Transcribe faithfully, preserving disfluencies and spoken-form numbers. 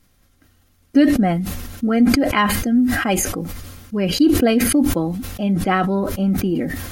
Goodman went to Afton High School, where he played football and dabbled in theater.